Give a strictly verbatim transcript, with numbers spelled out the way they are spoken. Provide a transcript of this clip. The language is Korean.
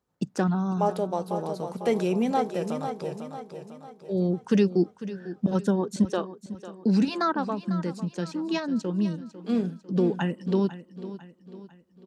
있잖아. 맞아, 맞아, 맞아. 그땐 예민할 때잖아 또. 어 그리고 맞아. 진짜 우리나라가 근데 진짜 신기한 점이 응. 너 알 너